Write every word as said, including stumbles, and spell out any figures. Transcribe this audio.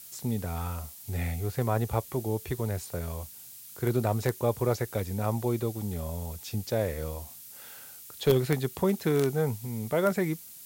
습니다. 네, 요새 많이 바쁘고 피곤했어요. 그래도 남색과 보라색까지는 안 보이더군요. 진짜예요. 그쵸, 여기서 이제 포인트는 음, 빨간색이